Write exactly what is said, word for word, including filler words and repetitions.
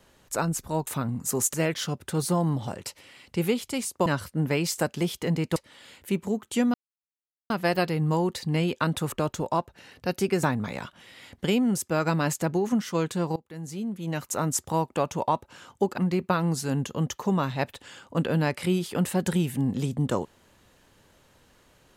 ans Brokfang, so Gesellschaft zusammenholt. Die wichtigste Beobachten weist dat Licht in die Dot. Wie brugt jümmer weder den Mode nei antuf dotto ob, dat die Geseinmeier. Bremens Bürgermeister Bovenschulte robt in sin Weihnachtsansbrok dotto ob, ook an die bang sind und Kummer hebt und öner Krieg und Verdrieven lieden dort.